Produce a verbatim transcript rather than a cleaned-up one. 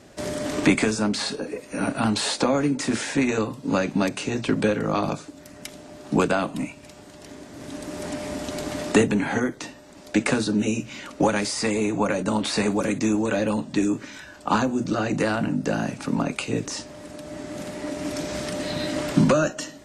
Because I'm, I'm starting to feel like my kids are better off without me. They've been hurt because of me, what I say, what I don't say, what I do, what I don't do. I would lie down and die for my kids. But